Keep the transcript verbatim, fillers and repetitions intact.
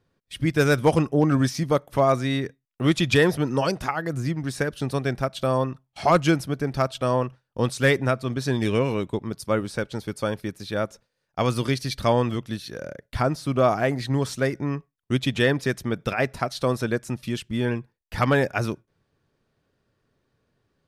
spielt er seit Wochen ohne Receiver quasi. Richie James mit neun Targets, sieben Receptions und den Touchdown. Hodgins mit dem Touchdown. Und Slayton hat so ein bisschen in die Röhre geguckt mit zwei Receptions für zweiundvierzig Yards. Aber so richtig trauen, wirklich, äh, kannst du da eigentlich nur Slayton. Richie James jetzt mit drei Touchdowns der letzten vier Spielen. Kann man, also